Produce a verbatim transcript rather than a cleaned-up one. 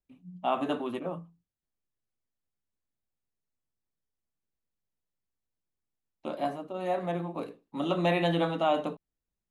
आप ही तो पूछ रहे हो। तो ऐसा तो यार मेरे को कोई, मतलब मेरी नजरों में तो आज तक